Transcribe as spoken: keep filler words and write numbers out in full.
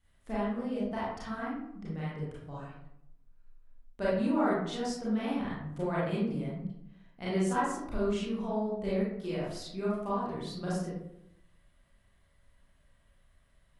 family at that time?" demanded the white. "But you are just the man for an Indian, and as I suppose you hold their gifts, your fathers must have